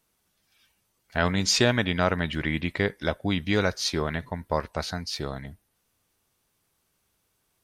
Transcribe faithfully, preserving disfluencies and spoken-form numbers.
È un insieme di norme giuridiche la cui violazione comporta sanzioni.